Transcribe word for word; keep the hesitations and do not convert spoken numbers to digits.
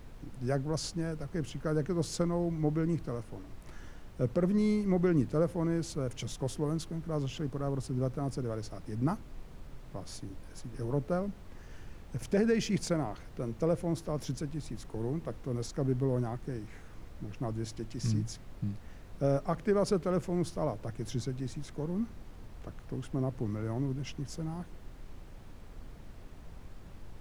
Jak vlastně, takový příklad, jak je to s cenou mobilních telefonů. První mobilní telefony se v Československu začaly podávat v roce devatenáct set devadesát jedna, vlastní Eurotel. V tehdejších cenách ten telefon stál třicet tisíc korun, tak to dneska by bylo nějakých možná dvě stě tisíc. Hmm. Aktivace telefonu stála taky třicet tisíc korun, tak to už jsme na půl milionu v dnešních cenách.